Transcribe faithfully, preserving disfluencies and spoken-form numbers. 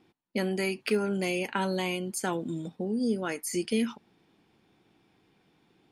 人哋叫你阿靚就唔好以為自己紅